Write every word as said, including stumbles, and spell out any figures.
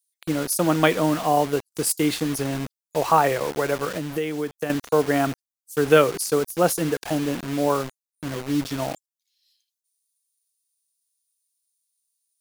you know, someone might own all the, the stations in Ohio or whatever, and they would then program for those. So it's less independent and more, you know, regional.